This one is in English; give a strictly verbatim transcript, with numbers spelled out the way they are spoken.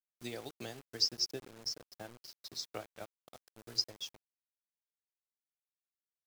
The old man persisted in his attempt to strike up a conversation.